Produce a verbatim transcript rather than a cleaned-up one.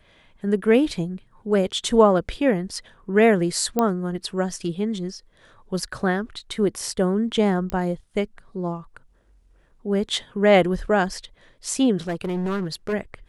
and the grating, which, to all appearance, rarely swung on its rusty hinges, was clamped to its stone jamb by a thick lock, which, red with rust, seemed like an enormous brick,